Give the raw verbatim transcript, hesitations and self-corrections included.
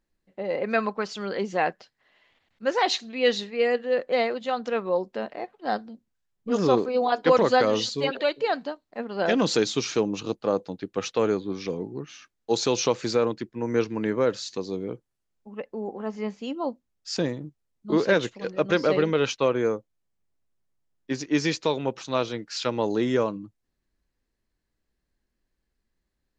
É a mesma coisa, exato. Mas acho que devias ver. É, o John Travolta, é verdade. Ele Mas só uh, foi um eu, ator por dos anos acaso, setenta, oitenta, é eu verdade. não sei se os filmes retratam tipo a história dos jogos ou se eles só fizeram tipo no mesmo universo, estás a ver? O, Re- o Resident Evil? Sim. Não O- sei É de, que- responder, a, não prim- a sei. primeira história. Ex- existe alguma personagem que se chama Leon?